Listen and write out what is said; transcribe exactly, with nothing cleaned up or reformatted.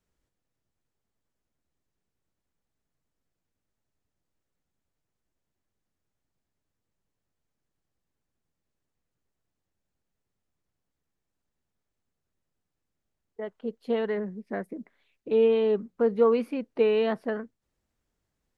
Ya, qué chévere, Sebastián. Eh, pues yo visité hace